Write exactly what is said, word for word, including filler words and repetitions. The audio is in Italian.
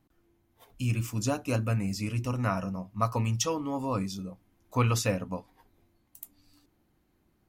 I rifugiati albanesi ritornarono, ma cominciò un nuovo esodo, quello serbo.